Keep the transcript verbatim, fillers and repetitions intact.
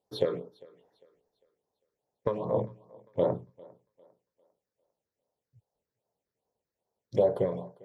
Seul. Comprends. Ouais. D'accord.